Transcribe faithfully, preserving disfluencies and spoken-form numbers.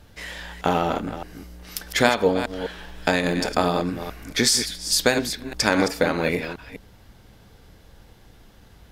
um, travel, and um, just spend time with family.